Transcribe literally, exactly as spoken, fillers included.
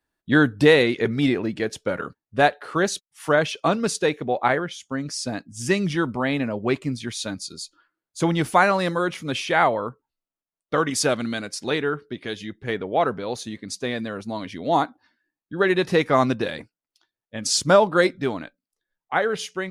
your day immediately gets better. That crisp, fresh, unmistakable Irish Spring scent zings your brain and awakens your senses. So when you finally emerge from the shower thirty-seven minutes later, because you pay the water bill so you can stay in there as long as you want, you're ready to take on the day and smell great doing it. Irish Spring